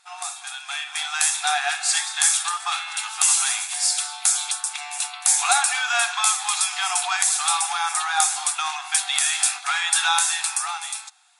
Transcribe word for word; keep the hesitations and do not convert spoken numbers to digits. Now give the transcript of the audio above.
It made me late and I had six dicks for a boat to the Philippines. Well, I knew that boat wasn't gonna wait, so I wound her out for a dollar fifty-eight and prayed that I didn't run into